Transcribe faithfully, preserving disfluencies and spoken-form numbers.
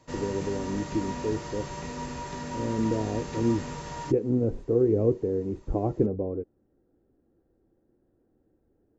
available on YouTube and Facebook. And, uh, and he's getting the story out there, and he's talking about it.